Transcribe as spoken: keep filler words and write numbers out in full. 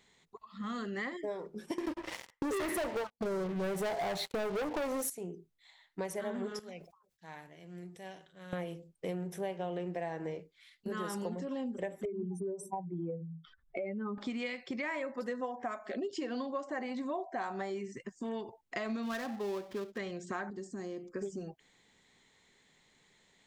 Gohan, né? Não, não sei se é Gohan, mas a- acho que é alguma coisa assim. Mas era muito Aham. legal, cara. É muita. Ai, é muito legal lembrar, né? Meu Não, é Deus, como a muito gente era lembrança. feliz, não sabia. É, não, queria, queria eu poder voltar, porque, mentira, eu não gostaria de voltar, mas foi, é uma memória boa que eu tenho, sabe, dessa época, assim.